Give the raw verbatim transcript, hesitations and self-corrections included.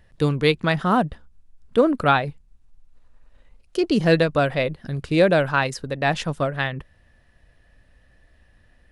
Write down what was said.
Don't break my heart. Don't cry. Kitty held up her head and cleared her eyes with a dash of her hand.